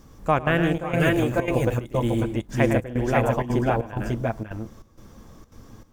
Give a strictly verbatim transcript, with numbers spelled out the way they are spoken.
ก่อนหน้านี้ก่อนหน้านี้ก็ยังเห็นทำตัวปกติใครจะไปรู้เราเขาคิดเราคิดแบบนั้น